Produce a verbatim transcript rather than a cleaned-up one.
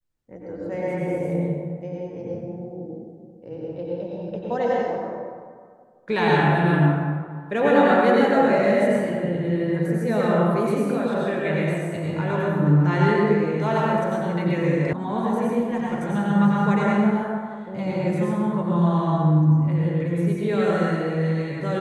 Entonces, eh, eh, es, es por eso. Claro, no. Pero bueno, volviendo a lo que es el, el ejercicio físico, yo creo que es eh, algo fundamental que todas las personas tienen que tener. Como vos decís, las personas más de cuarenta, eh, que somos como el principio de todo